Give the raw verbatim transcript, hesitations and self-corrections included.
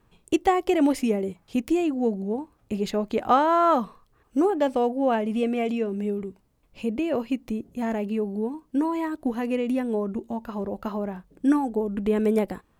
Itakĩrĩ mũciarĩ, Hiti yaigua ũguo, ĩgĩcokia, "Oh, no anga thoguo waririe mĩario mĩũru." Hĩndĩ ĩyo Hiti yaragia ũguo, no yakuhagĩrĩria ng'ondu o kahora o kahora, no ng'ondu ndĩamenyaga.